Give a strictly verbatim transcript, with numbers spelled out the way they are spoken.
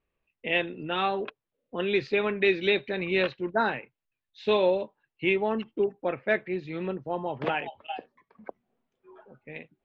and now only seven days left and he has to die. So he wants to perfect his human form of life. Okay.